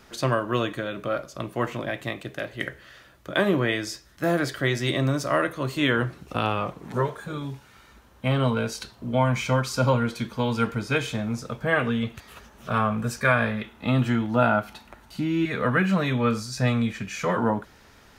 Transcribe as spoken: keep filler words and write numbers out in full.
Some are really good, but unfortunately I can't get that here. But anyways, that is crazy. And in this article here, uh, Roku analyst warns short sellers to close their positions. Apparently, um, this guy, Andrew Left, he originally was saying you should short Roku.